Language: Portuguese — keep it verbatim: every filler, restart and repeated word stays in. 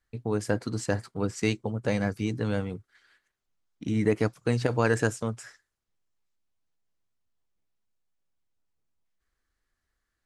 E conversar tudo certo com você e como tá aí na vida, meu amigo. E daqui a pouco a gente aborda esse assunto.